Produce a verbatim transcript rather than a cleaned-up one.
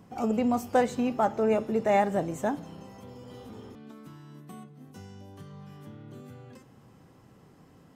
अगदी मस्त अशी पातोळी आपली तयार झाली सा।